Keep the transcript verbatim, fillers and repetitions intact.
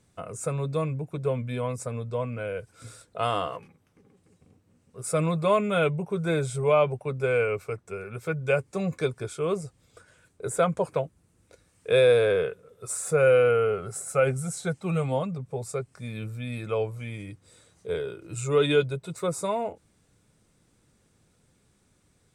ça nous donne beaucoup d'ambiance, ça nous donne, euh, euh, ça nous donne beaucoup de joie, beaucoup de, en fait, le fait d'attendre quelque chose, c'est important. Et ça existe chez tout le monde, pour ceux qui vivent leur vie euh, joyeuse. De toute façon,